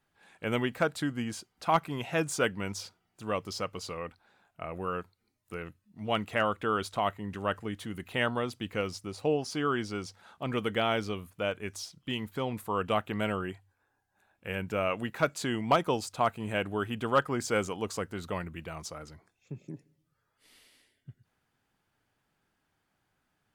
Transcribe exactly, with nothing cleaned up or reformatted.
And then we cut to these talking head segments throughout this episode, uh, where the one character is talking directly to the cameras, because this whole series is under the guise of that it's being filmed for a documentary. And uh, we cut to Michael's talking head, where he directly says it looks like there's going to be downsizing.